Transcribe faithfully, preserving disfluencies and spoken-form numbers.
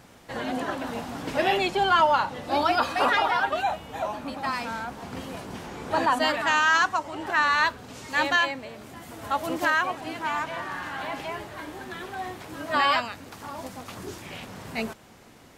ไม่มีชื่อเราอ่ะโอ้ยไม่ให้แล้วนี่ดีใจวันหลังเสร็จครับขอบคุณครับน้ำปะขอบคุณครับขอบคุณครับอะไรยังอ่ะ